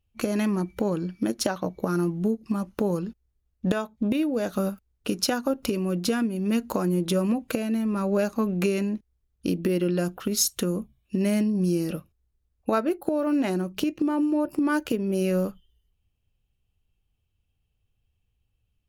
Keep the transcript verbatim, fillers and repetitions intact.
mukene mapol me cako kwano buk mapol, dok biweko kicako timo jami me konyo jo mukene ma weko gen i bedo lakristo nen myero. Wabikuro neno kit mamot ma kimio